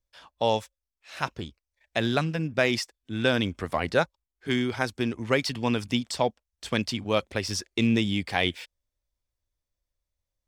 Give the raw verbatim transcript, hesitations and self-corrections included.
of Happy, a London-based learning provider who has been rated one of the top twenty workplaces in the U K.